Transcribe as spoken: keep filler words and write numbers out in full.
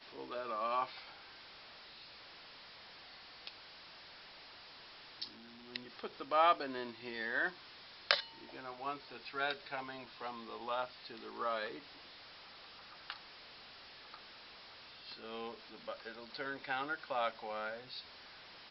Pull that off. And when you put the bobbin in here, you're going to want the thread coming from the left to the right. So the, it'll turn counterclockwise.